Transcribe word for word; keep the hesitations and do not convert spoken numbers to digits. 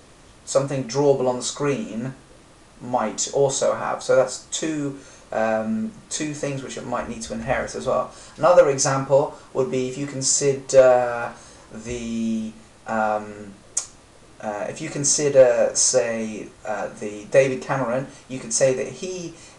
something drawable on the screen might also have. So that's two um, two things which it might need to inherit as well. Another example would be if you consider the um, uh, if you consider say uh, the David Cameron, you could say that he